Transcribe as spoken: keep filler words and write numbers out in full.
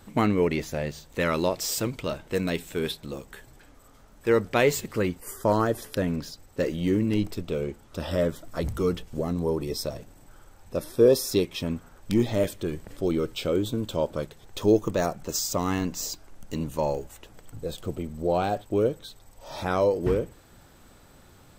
One word essays. They're a lot simpler than they first look. There are basically five things that you need to do to have a good one-word essay. The first section, you have to, for your chosen topic, talk about the science involved. This could be why it works, how it works,